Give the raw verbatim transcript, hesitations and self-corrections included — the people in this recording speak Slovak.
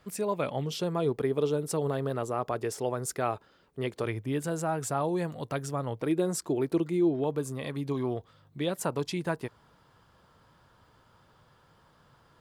Cieľové omše majú prívržencov najmä na západe Slovenska. V niektorých diecézách záujem o tzv. Tridentskú liturgiu vôbec neevidujú. Viac sa dočítate